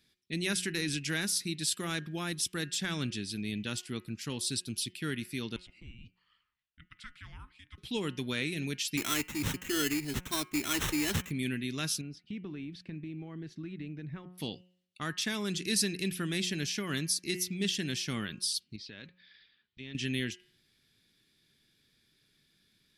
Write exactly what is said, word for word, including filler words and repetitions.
In yesterday's address, he described widespread challenges in the industrial control system security field as a whole. In particular, he deplored the way in which the I T security has taught the I C S community lessons he believes can be more misleading than helpful. Our challenge isn't information assurance, it's mission assurance, he said. The engineers